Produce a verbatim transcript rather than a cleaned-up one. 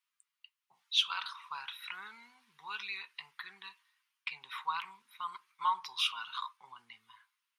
Soarch foar freonen, buorlju en kunde kin de foarm fan mantelsoarch oannimme.